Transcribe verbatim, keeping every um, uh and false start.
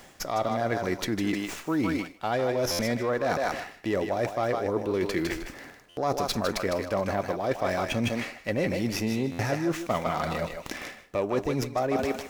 automatically to the free iOS and Android app via Wi-Fi or Bluetooth. Lots of smart scales don't have the Wi-Fi option, and it means you need to have your phone on you. But with Withings Body